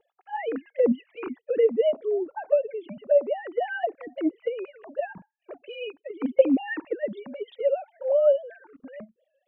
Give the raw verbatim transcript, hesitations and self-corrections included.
Ai, é difícil, por exemplo, agora que a gente vai viajar para terceiro lugar, aqui a gente tem máquina de mexer lá fora, né?